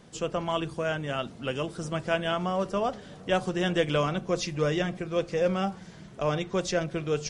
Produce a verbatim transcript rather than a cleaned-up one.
چۆتە ماڵی خۆیان یا لەگەڵ خزمەکانی ئاماوەتەوە یاخود هێندێک لەوانە کۆچی دواییان کردووە کە ئێمە ئەوانی کۆچیان کردووە